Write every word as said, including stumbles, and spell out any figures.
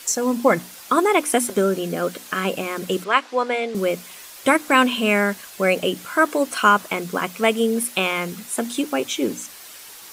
So important. On that accessibility note, I am a black woman with dark brown hair, wearing a purple top and black leggings and some cute white shoes.